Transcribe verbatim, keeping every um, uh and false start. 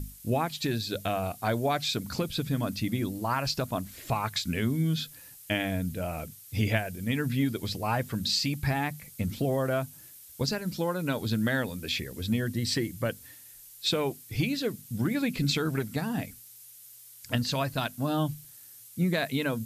watched his. Uh, I watched some clips of him on T V. A lot of stuff on Fox News, and uh, he had an interview that was live from C PAC in Florida. Was that in Florida? No, it was in Maryland this year. It was near D C. But so he's a really conservative guy, and so I thought, well, you got you know.